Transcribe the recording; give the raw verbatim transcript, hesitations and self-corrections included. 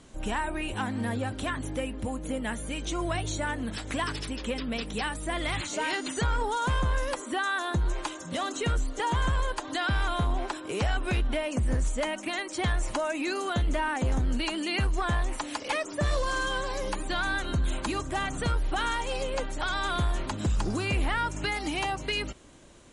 Carry on, now you can't stay put in a situation. Clock ticking, make your selection. It's a war zone, don't you stop, no. Every day's a second chance for you and I only live once. It's a war zone, you got to fight on. We have been here before.